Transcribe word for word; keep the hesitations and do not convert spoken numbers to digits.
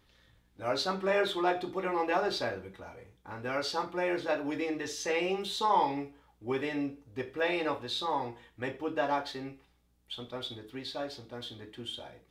There are some players who like to put it on the other side of the clave, and there are some players that within the same song, within the playing of the song, may put that accent sometimes in the three side, sometimes in the two side.